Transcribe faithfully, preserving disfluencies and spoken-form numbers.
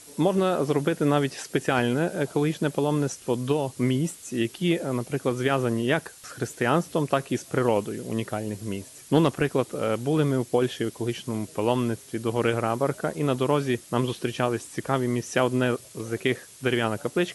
Можна зробити навіть спеціальне екологічне паломництво до місць, які, наприклад, зв'язані як з християнством, так і з природою, унікальних місць. Ну, наприклад, були ми у Польщі в екологічному паломництві до гори Грабарка, і на дорозі нам зустрічались цікаві місця, одне з яких дерев'яна капличка,